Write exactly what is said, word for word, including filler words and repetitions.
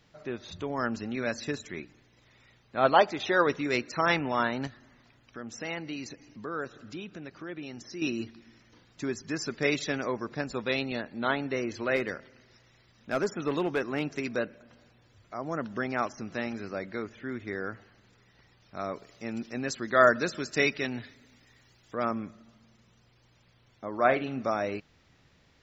storms in U S history. Now, I'd like to share with you a timeline from Sandy's birth deep in the Caribbean Sea to its dissipation over Pennsylvania nine days later. Now, this is a little bit lengthy, but I want to bring out some things as I go through here uh, in, in this regard. This was taken from a writing by